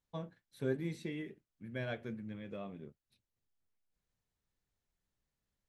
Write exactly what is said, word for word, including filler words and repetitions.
Ama söylediğin şeyi merakla dinlemeye devam ediyorum.